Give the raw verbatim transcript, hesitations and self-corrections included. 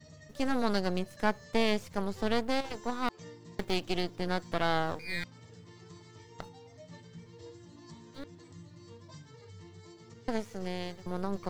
木のものが見つかって、しかもそれでご飯食べていけるってなったら、そうですね。でもなんか